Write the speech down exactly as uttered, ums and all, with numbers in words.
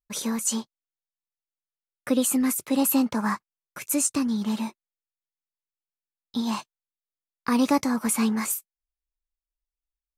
表示。クリスマスプレゼントは靴下に入れる。いえ、ありがとうございます。